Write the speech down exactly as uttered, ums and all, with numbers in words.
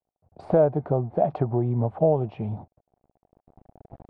cervical vertebrae morphology.